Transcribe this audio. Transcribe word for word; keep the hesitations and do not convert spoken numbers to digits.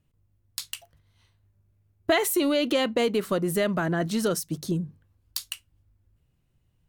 Person wey get birthday for December na Jesus pikin.